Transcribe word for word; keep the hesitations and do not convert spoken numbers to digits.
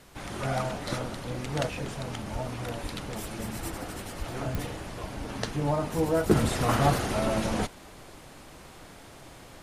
Yeah, she's on here. Do you want a full reference number? Uh,